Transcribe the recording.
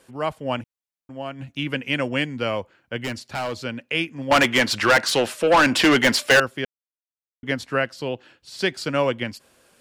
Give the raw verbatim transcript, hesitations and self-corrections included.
rough one. One even in a win though against Towson, eight and one against Drexel, four and two against Fairfield, against Drexel, six and zero against